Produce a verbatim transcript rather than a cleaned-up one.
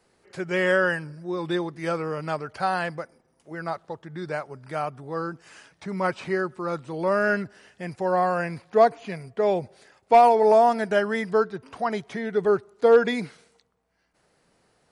to there, and we'll deal with the other another time, but we're not supposed to do that with God's Word. Too much here for us to learn and for our instruction. So follow along as I read verses twenty-two to verse thirty.